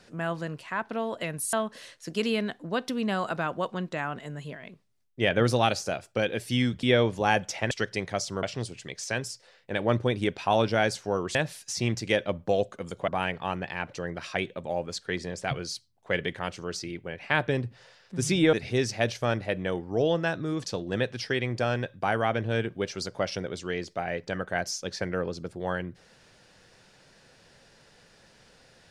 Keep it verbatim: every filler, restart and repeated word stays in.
Melvin Capital and Cell. So Gideon, what do we know about what went down in the hearing? Yeah, there was a lot of stuff, but a few Gio Vlad ten restricting customer questions, which makes sense. And at one point, he apologized for Smith, seemed to get a bulk of the buying on the app during the height of all this craziness. That was quite a big controversy when it happened. The C E O that his hedge fund had no role in that move to limit the trading done by Robinhood, which was a question that was raised by Democrats like Senator Elizabeth Warren.